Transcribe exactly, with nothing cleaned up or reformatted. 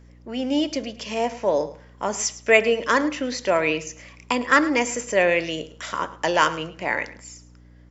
We need to be careful of spreading untrue stories and unnecessarily alarming parents.